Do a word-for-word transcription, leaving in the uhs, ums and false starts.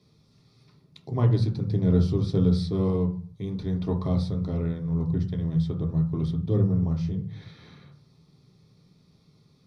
Cum ai găsit în tine resursele să intri într-o casă în care nu locuiește nimeni, să dormi acolo, să dormi în mașini?